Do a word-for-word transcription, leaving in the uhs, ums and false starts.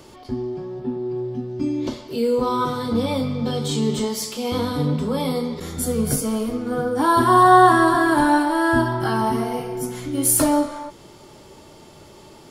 You want in, but you just can't win. So you say in the lies, you're so